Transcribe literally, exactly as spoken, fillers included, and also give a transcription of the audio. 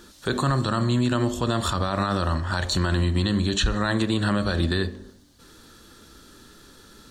فکر کنم دارم میمیرم و خودم خبر ندارم. هر کی منو میبینه میگه چرا رنگت این همه پریده؟